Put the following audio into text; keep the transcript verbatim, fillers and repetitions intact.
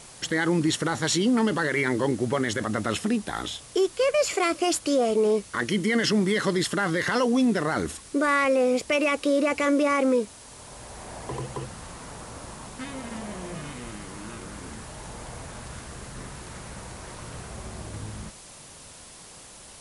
Costear un disfraz así no me pagarían con cupones de patatas fritas. ¿Y qué disfraces tiene? Aquí tienes un viejo disfraz de Halloween de Ralph. Vale, espere aquí, iré a cambiarme.